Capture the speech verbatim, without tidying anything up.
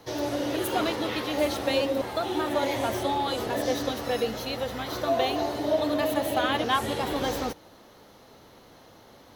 Principalmente no que diz respeito, tanto nas orientações, nas questões preventivas, mas também, quando necessário, na aplicação das sanções.